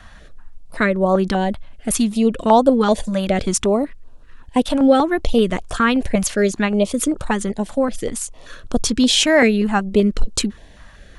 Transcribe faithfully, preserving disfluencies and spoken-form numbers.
cried Wali Dad as he viewed all the wealth laid at his door. "I can well repay that kind prince for his magnificent present of horses, but to be sure you have been put to